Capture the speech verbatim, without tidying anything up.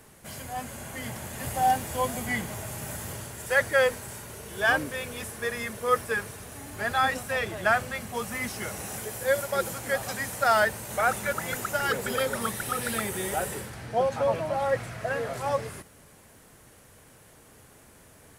And speed, depends on the wind. Second, landing is very important. When I say landing position, if everybody look at this side, basket inside the level, sorry lady, on both sides and out.